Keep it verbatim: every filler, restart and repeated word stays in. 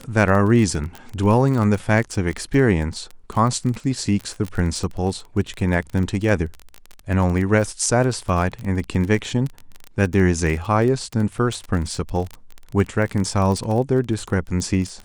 that our reason, dwelling on the facts of experience, constantly seeks the principles which connect them together, and only rests satisfied in the conviction that there is a highest and first principle which reconciles all their discrepancies